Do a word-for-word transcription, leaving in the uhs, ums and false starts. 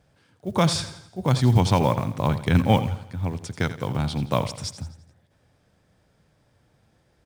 Kukas, kukas Juho Saloranta oikein on? Haluatko kertoa vähän sun taustasta?